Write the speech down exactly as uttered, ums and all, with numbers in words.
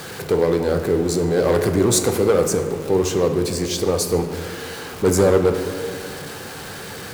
akceptovali nejaké územie, ale keby Ruská federácia porušila v dvetisícštrnásť medzinárodné